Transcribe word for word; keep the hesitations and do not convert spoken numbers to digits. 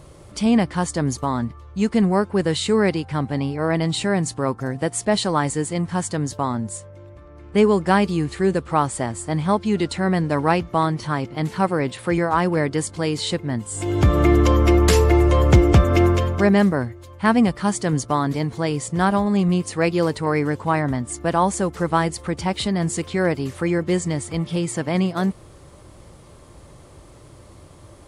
Obtain a customs bond. You can work with a surety company or an insurance broker that specializes in customs bonds. They will guide you through the process and help you determine the right bond type and coverage for your eyewear displays shipments. Remember, having a customs bond in place not only meets regulatory requirements but also provides protection and security for your business in case of any un-